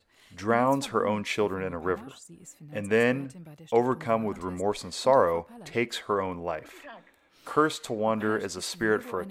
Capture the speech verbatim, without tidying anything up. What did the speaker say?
drowns her own children in a river, and then, overcome with remorse and sorrow, takes her own life. Cursed to wander as a spirit for a